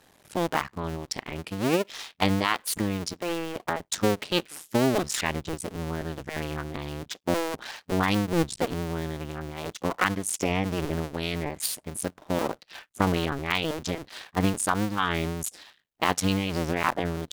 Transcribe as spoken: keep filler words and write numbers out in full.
fall back on or to anchor you. And that's going to be a toolkit full of strategies that you learn at a very young age, or language that you learn at a young age, or understanding and awareness and support from a young age. And I think sometimes our teenagers are out there on a